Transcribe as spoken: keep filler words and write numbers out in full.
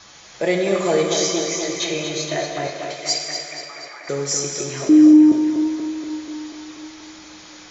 But a new college seeks to change that by those seeking help.